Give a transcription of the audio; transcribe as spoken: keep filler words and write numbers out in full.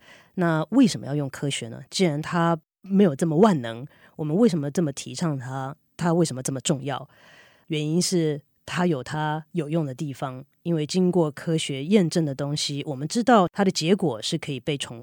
那为什么要用科学呢？既然它没有这么万能，我们为什么这么提倡它？它为什么这么重要？原因是它有它有用的地方，因为经过科学验证的东西，我们知道它的结果是可以被重